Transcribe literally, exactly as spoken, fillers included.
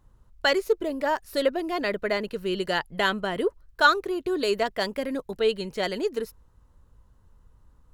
పరిశుభ్రంగా, సులభంగా నడపడానికి వీలుగా డాంబారు, కాంక్రీటు లేదా కంకరను ఉపయోగించాలని దృష్టి